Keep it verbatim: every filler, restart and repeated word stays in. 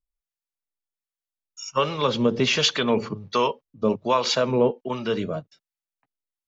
Són les mateixes que en el frontó, del qual sembla un derivat.